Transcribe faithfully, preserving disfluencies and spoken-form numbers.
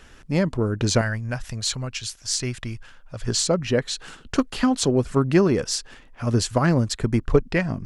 The emperor, desiring nothing so much as the safety of his subjects, took counsel with Virgilius how this violence could be put down.